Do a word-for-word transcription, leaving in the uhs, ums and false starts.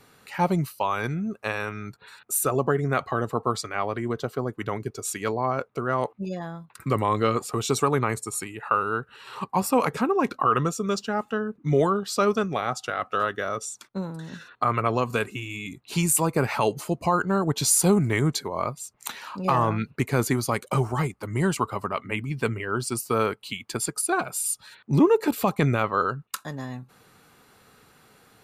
having fun and celebrating that part of her personality, which I feel like we don't get to see a lot throughout yeah. the manga. So it's just really nice to see her. Also, I kind of liked Artemis in this chapter, more so than last chapter, I guess. Mm. Um, and I love that he he's like a helpful partner, which is so new to us. Yeah. Um, because he was like, oh, right, the mirrors were covered up. Maybe the mirrors is the key to success. Luna could fucking never. I know.